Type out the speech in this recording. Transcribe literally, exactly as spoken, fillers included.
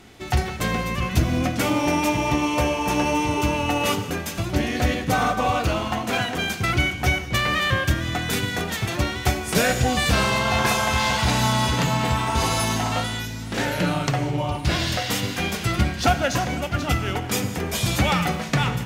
Chante, chante, vous avez chanté.